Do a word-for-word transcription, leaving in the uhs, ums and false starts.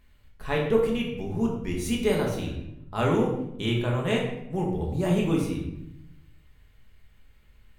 খাদ্যখিনিত বহুত বেছি তেল আছিল আৰু এইকাৰণে মোৰ বমি আহি গৈছিল।